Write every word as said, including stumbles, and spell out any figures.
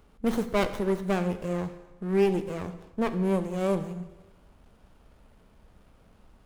Missus Betcher was very ill, really ill, not merely ailing.